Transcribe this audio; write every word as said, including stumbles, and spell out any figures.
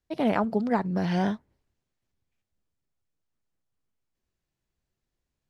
Mấy cái này ông cũng rành mà hả?